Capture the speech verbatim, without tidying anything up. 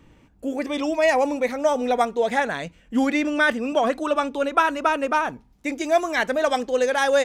กูก็จะไปรู้ไหมอะว่ามึงไปข้างนอกมึงระวังตัวแค่ไหนอยู่ดีมึงมาถึงมึงบอกให้กูระวังตัวในบ้านในบ้านในบ้านจริงๆแล้วมึงอาจจะไม่ระวังตัวเลยก็ได้เว้ย